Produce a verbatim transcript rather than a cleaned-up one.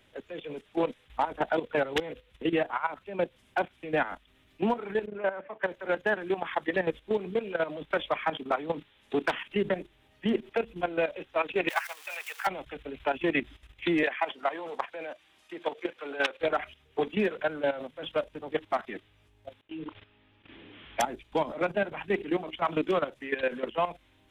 تنجم تكون معناتها القيروان هي عاصمه الصناعه. نمر لفقره الرادار اليوم حبيناها تكون من مستشفى حاجب العيون وتحديدا في قسم الاستاجيري. احنا مازلنا كي دخلنا القسم الاستاجيري في حاجب العيون وبحثنا في توفيق الفارح مدير المستشفى في توفيق التعقيد. بون الرادار بحذاك اليوم باش نعملوا دوره في الارجانس